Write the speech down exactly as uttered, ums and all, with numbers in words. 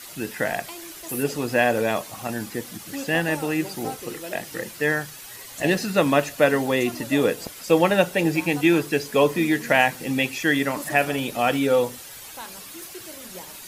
the track. So this was at about one hundred fifty percent, I believe, so we'll put it back right there. And this is a much better way to do it. So one of the things you can do is just go through your track and make sure you don't have any audio